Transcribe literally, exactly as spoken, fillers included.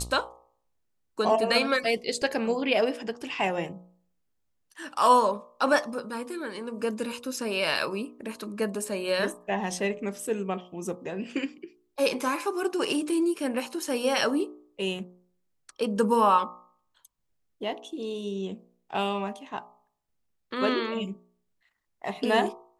قشطة. كنت اه، دايما سيد قشطة كان مغري قوي في حديقة الحيوان. اه اه ب- ب- بعيدا عن انه بجد ريحته سيئة قوي، ريحته بجد سيئة. لسه هشارك نفس الملحوظة بجد. اي انت عارفة برضو ايه تاني كان ريحته سيئة قوي؟ ايه؟ الضباع. ياكي. اه، معاكي حق. بقولك امم. ايه، احنا ايه؟